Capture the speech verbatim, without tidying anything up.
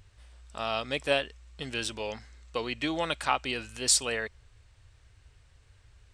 Uh, make that invisible, but we do want a copy of this layer.